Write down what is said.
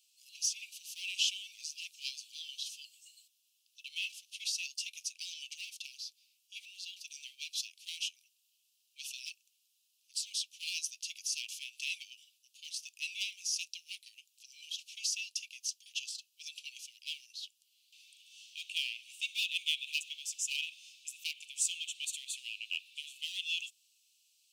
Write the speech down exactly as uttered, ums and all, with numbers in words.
Seating for Friday's showing is likewise almost full. The demand for pre-sale tickets at Alamo Drafthouse even resulted in their website crashing. With that, it's no surprise that ticket site Fandango reports that Endgame has set the record for the most pre-sale tickets purchased within twenty-four hours. Okay, the thing about Endgame that has me most excited is the fact that there's so much mystery surrounding it. There's very little